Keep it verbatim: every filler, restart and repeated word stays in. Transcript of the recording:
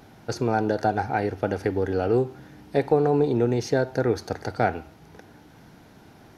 Pas melanda tanah air pada Februari lalu, ekonomi Indonesia terus tertekan.